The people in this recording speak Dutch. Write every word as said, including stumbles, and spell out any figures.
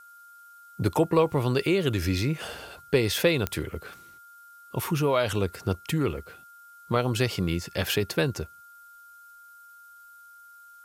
De koploper van de eredivisie? P S V natuurlijk. Of hoezo eigenlijk natuurlijk? Waarom zeg je niet F C Twente?